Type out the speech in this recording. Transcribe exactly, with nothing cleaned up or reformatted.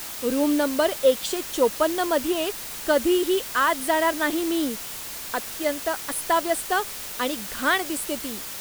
Room number एकशे चोपन्न मध्ये कधीही आत जाणार नाही मी. अत्यंत अस्ताव्यस्त आणि घाण दिसते ती.